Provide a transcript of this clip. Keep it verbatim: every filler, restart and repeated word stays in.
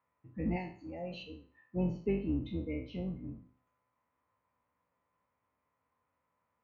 pronunciation when speaking to their children.